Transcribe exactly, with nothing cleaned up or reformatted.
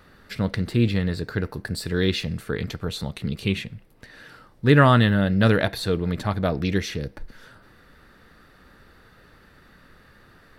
Emotional contagion is a critical consideration for interpersonal communication. Later on in another episode, when we talk about leadership,